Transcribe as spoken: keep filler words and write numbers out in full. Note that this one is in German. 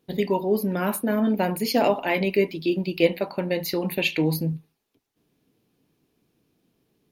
rigorosen Maßnahmen waren sicher auch einige, die gegen die Genfer Konvention verstoßen.